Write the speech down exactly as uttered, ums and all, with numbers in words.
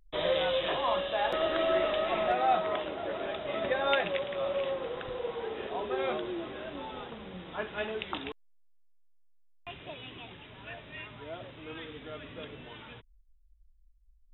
I know you would. Yeah, and then we're going to grab the second one.